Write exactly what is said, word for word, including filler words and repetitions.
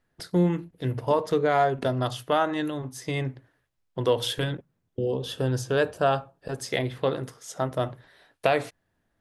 tun, in Portugal, dann nach Spanien umziehen und auch schön, so schönes Wetter. Hört sich eigentlich voll interessant an. Darf ich